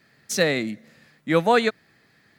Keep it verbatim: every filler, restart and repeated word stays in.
sei. Io voglio